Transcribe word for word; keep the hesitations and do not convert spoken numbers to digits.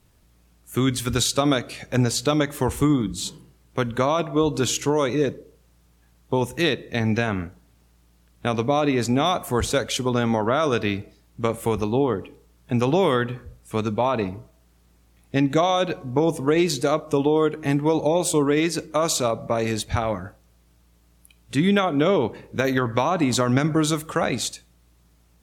Food's for the stomach, and the stomach for foods, but God will destroy it, both it and them. Now the body is not for sexual immorality, but for the Lord, and the Lord for the body. And God both raised up the Lord and will also raise us up by his power. Do you not know that your bodies are members of Christ?